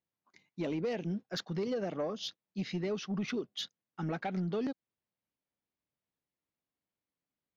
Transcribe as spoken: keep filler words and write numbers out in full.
I a l'hivern, escudella d'arròs i fideus gruixuts, amb la carn d'olla.